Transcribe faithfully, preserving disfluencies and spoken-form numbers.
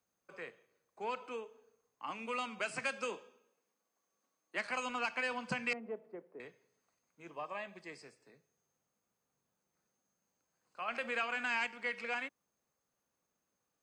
court అంగుళం బెసగద్దు, ఎక్కడదున్నది అక్కడే ఉంచండి అని చెప్పి చెప్తే మీరు బదలాయింపు చేసేస్తే, కాబట్టి మీరు ఎవరైనా అడ్వకేట్లు కానీ